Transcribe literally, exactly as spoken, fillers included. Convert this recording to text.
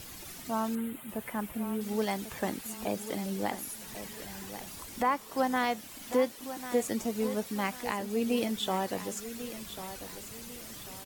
from the company Wool and Prince, based in the U S. Back when I did this interview with Mac, I really enjoyed it.